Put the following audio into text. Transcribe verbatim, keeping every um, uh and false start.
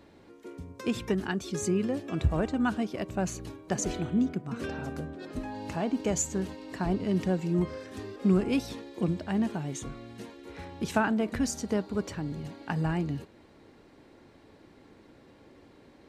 Ich bin Antje Seele und heute mache ich etwas, das ich noch nie gemacht habe. Keine Gäste, kein Interview, nur ich und eine Reise. Ich war an der Küste der Bretagne, alleine.